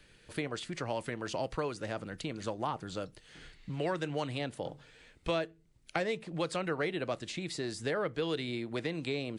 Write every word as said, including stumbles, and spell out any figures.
Famers, future Hall of Famers, all pros they have on their team. There's a lot. There's a more than one handful. But I think what's underrated about the Chiefs is their ability within games